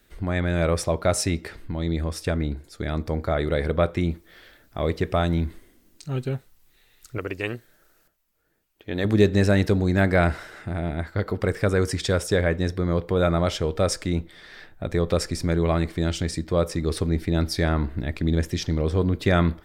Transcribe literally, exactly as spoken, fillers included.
Moje meno je Jaroslav Kasík, mojimi hostiami sú Jan Tonka a Juraj Hrbatý. Ahojte páni. Ahojte. Dobrý deň. Čiže nebude dnes ani tomu inak a, a ako v predchádzajúcich častiach aj dnes budeme odpovedať na vaše otázky. A tie otázky smerujú hlavne k finančnej situácii, k osobným financiám, nejakým investičným rozhodnutiam.